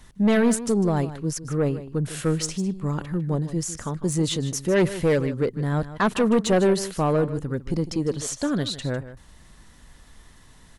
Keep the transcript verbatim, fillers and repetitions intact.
Mary's delight was great when first he brought her one of his compositions very fairly written out, after which others followed with a rapidity that astonished her.